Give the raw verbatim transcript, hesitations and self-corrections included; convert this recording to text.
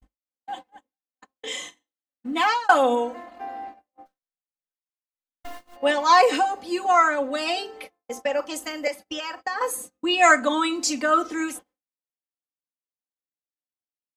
No. Well, I hope you are awake. Espero que estén despiertas. We are going to go through